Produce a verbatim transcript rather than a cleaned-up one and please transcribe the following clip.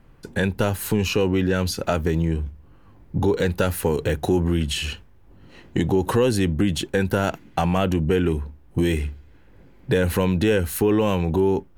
Enter Funshaw Williams Avenue, go enter for Echo Bridge. You go cross the bridge, enter Ahmadu Bello Way. Then from there, follow am go